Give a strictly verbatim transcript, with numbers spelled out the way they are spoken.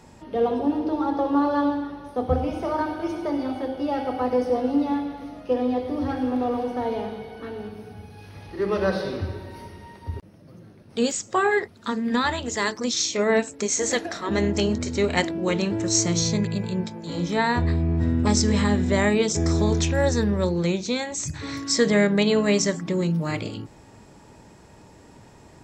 Dalam untung atau malang, seperti seorang Kristen yang setia kepada suaminya, kiranya Tuhan menolong saya. Amin. Terima kasih. This part, I'm not exactly sure if this is a common thing to do at wedding procession in Indonesia, as we have various cultures and religions, so there are many ways of doing wedding.